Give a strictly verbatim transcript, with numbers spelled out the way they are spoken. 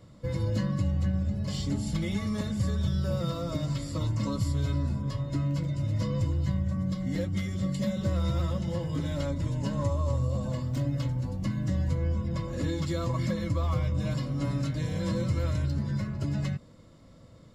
شفني مثل في الطفل يبي الكلام ولا قواه، الجرح بعده من دمل